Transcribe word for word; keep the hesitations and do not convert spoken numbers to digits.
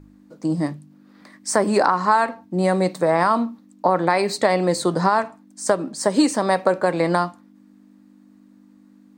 सकती हैं। सही आहार, नियमित व्यायाम और लाइफस्टाइल में सुधार सब सही समय पर कर लेना